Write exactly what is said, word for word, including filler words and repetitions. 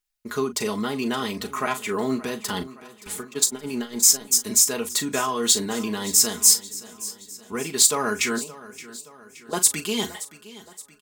Code tail ninety-nine to craft your own bedtime for just ninety-nine cents instead of two dollars and ninety-nine cents. Ready to start our journey? Let's begin.